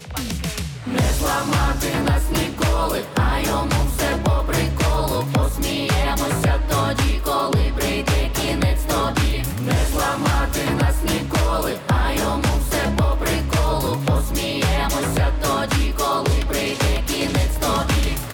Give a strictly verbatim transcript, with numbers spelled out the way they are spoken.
Не зламати нас ніколи, а йому все по приколу. Посміємося тоді, коли прийде кінець тобі. Не зламати нас ніколи, а йому все по приколу. Посміємося тоді, коли прийде кінець тобі.